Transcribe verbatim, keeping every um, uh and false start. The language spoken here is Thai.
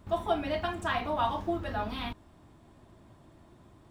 ก็คนไม่ได้ตั้งใจปะวะก็พูดไปแล้วไง